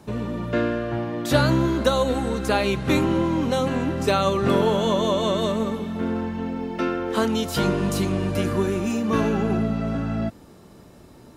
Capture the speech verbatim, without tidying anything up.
战斗在冰冷角落，和你轻轻的回眸。